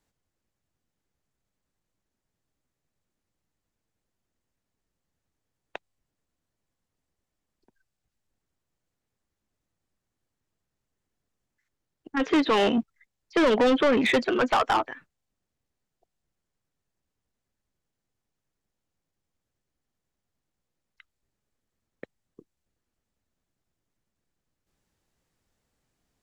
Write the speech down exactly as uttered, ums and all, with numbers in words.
那这种这种工作你是怎么找到的？